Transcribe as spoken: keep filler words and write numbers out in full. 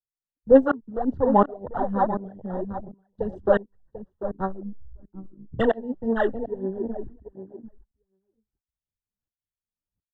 This is mental model I have in my head, just like, just like, um, in anything I do.